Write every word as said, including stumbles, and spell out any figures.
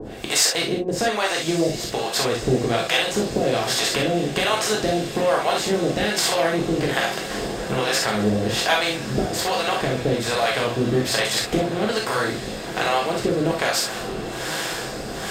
It's in the same way that you in sports always talk about get into the playoffs, just get on, get onto the dance floor, and once you're on the dance floor, anything can happen. And all this kind of rubbish. I mean, that's what the knockout stages are like after the group stage. Just get out of the group, and uh, once you get the knockouts,